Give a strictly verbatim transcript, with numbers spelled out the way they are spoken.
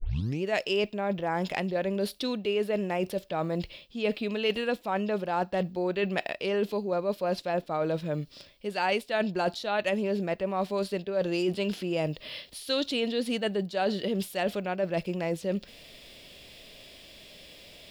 Neither ate nor drank, and during those two days and nights of torment, he accumulated a fund of wrath that boded ill for whoever first fell foul of him. His eyes turned bloodshot, and he was metamorphosed into a raging fiend. So changed was he that the judge himself would not have recognized him.